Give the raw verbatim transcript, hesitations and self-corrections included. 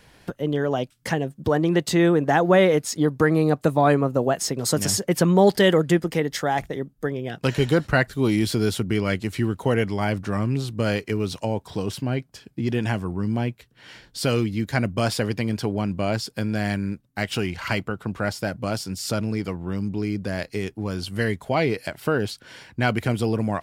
and you're like kind of blending the two, and that way it's you're bringing up the volume of the wet signal. So it's yeah. a, it's a multed or duplicated track that you're bringing up. Like a good practical use of this would be like if you recorded live drums, but it was all close mic'd. You didn't have a room mic, so you kind of bus everything into one bus, and then actually hyper compress that bus, and suddenly the room bleed that it was very quiet at first now becomes a little more